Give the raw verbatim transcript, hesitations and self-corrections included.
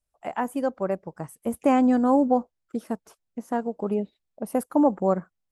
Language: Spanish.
eh, ha sido por épocas. Este año no hubo, fíjate, es algo curioso. O sea, es como por